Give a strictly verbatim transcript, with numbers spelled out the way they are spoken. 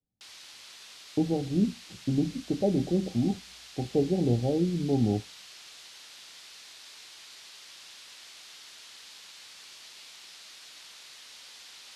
Aujourd'hui, il n'existe pas de concours pour choisir le Rei Momo.